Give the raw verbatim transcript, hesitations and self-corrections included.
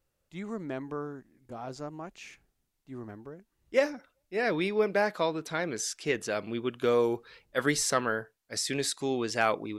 Do you remember Gaza much? Do you remember it? Yeah, yeah, we went back all the time as kids. Um, we would go every summer. As soon as school was out, we